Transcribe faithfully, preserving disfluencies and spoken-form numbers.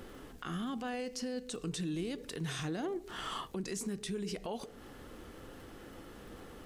arbeitet und lebt in Halle und ist natürlich auch